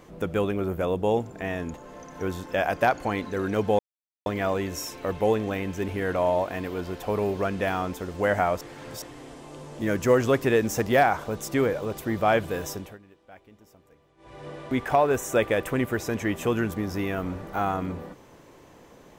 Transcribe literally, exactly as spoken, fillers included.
the building was available, and it was at that point there were no bowling alleys or bowling lanes in here at all, and it was a total rundown sort of warehouse. You know, George looked at it and said, yeah, let's do it. Let's revive this and turn it back into something. We call this like a twenty-first century children's museum. Um,